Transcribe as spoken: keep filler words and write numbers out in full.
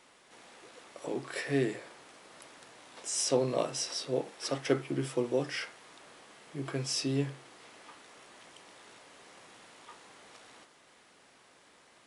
Okay, so nice. So such a beautiful watch. You can see